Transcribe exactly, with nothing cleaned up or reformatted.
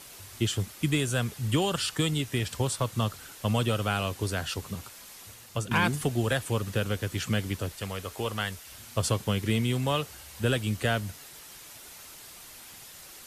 és idézem, gyors könnyítést hozhatnak a magyar vállalkozásoknak. Az mm. átfogó reformterveket is megvitatja majd a kormány a szakmai grémiummal, de leginkább